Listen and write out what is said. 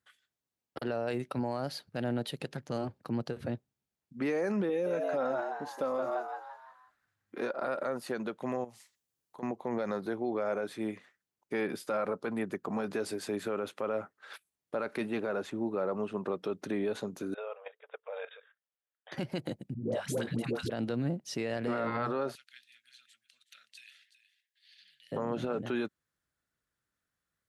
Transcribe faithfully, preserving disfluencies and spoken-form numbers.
Hola David, ¿cómo vas? Buenas noches, ¿qué tal todo? ¿Cómo te fue? Bien, bien, acá estaba eh, a- ansiando como, como con ganas de jugar, así que estaba arrepentido como desde hace seis horas para, para que llegaras y jugáramos un rato de trivias antes de dormir, ¿qué te parece? Ya está el tiempo esperándome. Sí, dale de una. Claro, hasta que llegues es importante. De una, Vamos de a, tú una. ya